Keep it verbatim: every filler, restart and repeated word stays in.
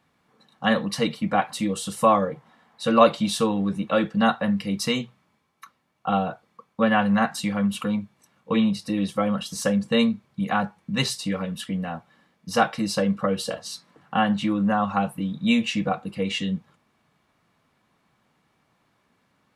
and it will take you back to your Safari. So like you saw with the Open App M K T, uh, when adding that to your home screen, all you need to do is very much the same thing. You add this to your home screen now, exactly the same process, and you will now have the YouTube application